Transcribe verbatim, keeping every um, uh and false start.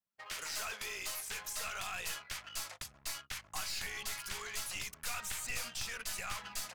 Ржавеет цепь сарая, ошейник твой летит ко всем чертям.